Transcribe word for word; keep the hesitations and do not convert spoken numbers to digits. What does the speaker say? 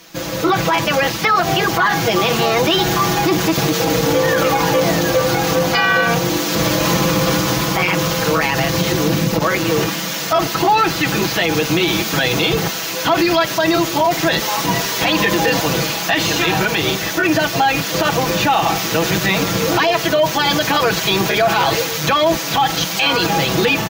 Looked like there were still a few bugs in it, Handy. That's gratitude for you. Of course you can stay with me, Brainy. How do you like my new portrait? Painted this one especially for me. Brings out my subtle charm, don't you think? I have to go plan the color scheme for your house. Don't touch anything. Leave